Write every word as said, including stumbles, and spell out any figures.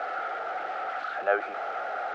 I know he